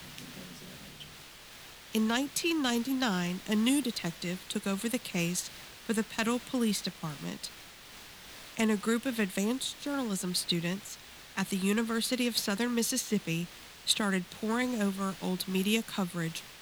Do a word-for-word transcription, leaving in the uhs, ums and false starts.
In nineteen ninety-nine, a new detective took over the case for the Petal Police Department, and a group of advanced journalism students at the University of Southern Mississippi started poring over old media coverage